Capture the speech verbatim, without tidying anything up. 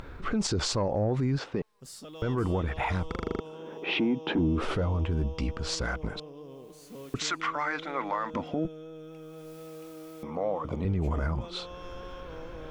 The princess saw all these things, remembered what had happened. She, too, fell into the deepest sadness, which surprised and alarmed the whole more than anyone else.